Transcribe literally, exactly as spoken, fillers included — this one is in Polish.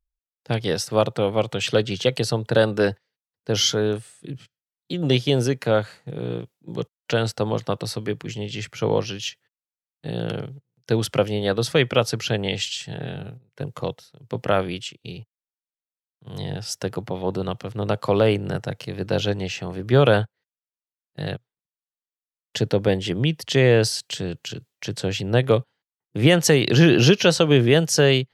Tak jest, warto, warto śledzić, jakie są trendy też w innych językach, bo często można to sobie później gdzieś przełożyć, te usprawnienia do swojej pracy przenieść, ten kod poprawić i z tego powodu na pewno na kolejne takie wydarzenie się wybiorę. Czy to będzie Meet.js, czy, czy, czy coś innego. Więcej, ży, życzę sobie więcej